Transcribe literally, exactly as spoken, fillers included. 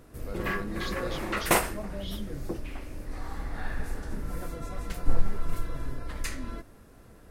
Peronistes masculins.